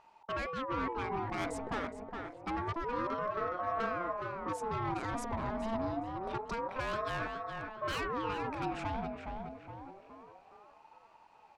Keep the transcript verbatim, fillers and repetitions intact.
Country.